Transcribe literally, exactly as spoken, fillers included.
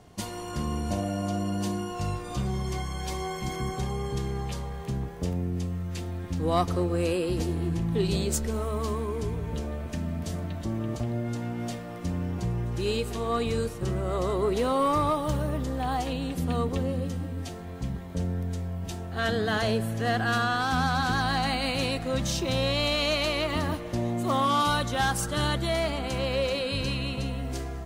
Walk away, please go, before you throw your life away, a life that I could share for just a day.